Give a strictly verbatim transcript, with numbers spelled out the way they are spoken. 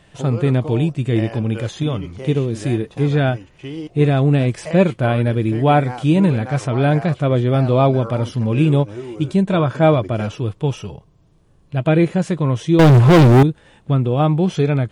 su antena política y de comunicación. Quiero decir, ella era una experta en averiguar quién en la Casa Blanca estaba llevando agua para su molino y quién trabajaba para su esposo. La pareja se conoció en Hollywood cuando ambos eran actores.